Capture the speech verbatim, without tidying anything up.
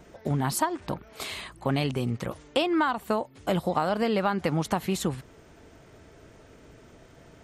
un asalto con él dentro. En marzo, el jugador del Levante, Mustafi, sufrió